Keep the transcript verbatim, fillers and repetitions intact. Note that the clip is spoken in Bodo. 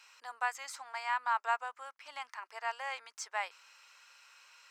नोमबाजै संनाया माब्लाबाबो फेलें थांफेरालै मिथिबाय।